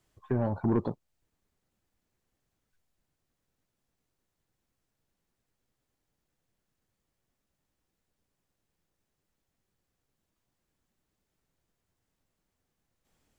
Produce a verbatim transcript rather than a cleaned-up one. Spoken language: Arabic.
فيها خبرتك.